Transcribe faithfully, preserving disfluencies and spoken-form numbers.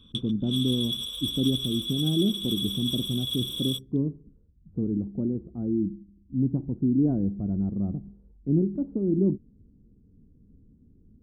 contando historias adicionales porque son personajes frescos sobre los cuales hay muchas posibilidades para narrar. En el caso de Loki,